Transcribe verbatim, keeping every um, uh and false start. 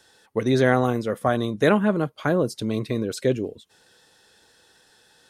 where these airlines are finding they don't have enough pilots to maintain their schedules.